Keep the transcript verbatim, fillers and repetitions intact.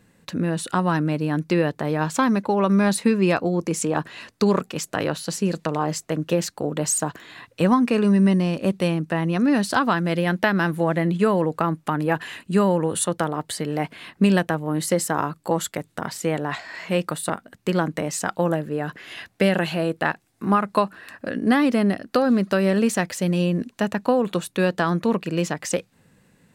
myös avainmedian työtä ja saimme kuulla myös hyviä uutisia Turkista, jossa siirtolaisten keskuudessa evankeliumi menee eteenpäin ja myös avainmedian tämän vuoden joulukampanja Joulu sotalapsille, millä tavoin se saa koskettaa siellä heikossa tilanteessa olevia perheitä. Marko, näiden toimintojen lisäksi niin tätä koulutustyötä on Turkin lisäksi